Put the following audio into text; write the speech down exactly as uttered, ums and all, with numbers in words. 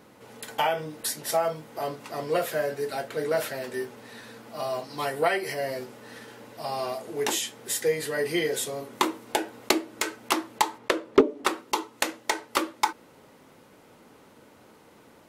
I'm since I'm I'm, I'm left-handed. I play left-handed. Uh, my right hand, uh, which stays right here, so